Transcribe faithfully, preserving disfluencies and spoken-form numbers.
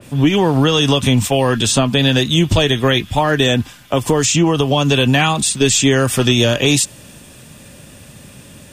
we were really looking forward to something, and that you played a great part in. Of course, you were the one that announced this year for the uh, A C